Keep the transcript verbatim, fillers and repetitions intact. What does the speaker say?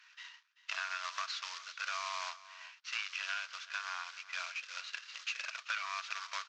è una roba assurda, però sì, in generale Toscana mi piace, devo essere sincero, però sono un po'